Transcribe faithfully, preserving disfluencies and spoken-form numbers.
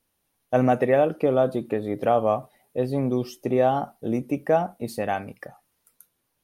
El material arqueològic que s'hi troba és d'indústria lítica i ceràmica.